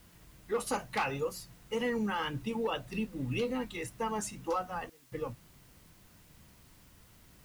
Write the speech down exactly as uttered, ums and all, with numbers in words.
Los arcadios eran una antigua tribu griega que estaba situada en el Peloponnesa.